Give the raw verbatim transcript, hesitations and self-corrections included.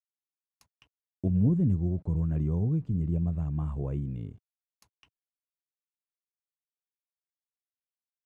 Ũmũthĩ nĩ gũgũkorwo na riũa gũgĩkinyĩria mathaa ma hwaĩ-inĩ.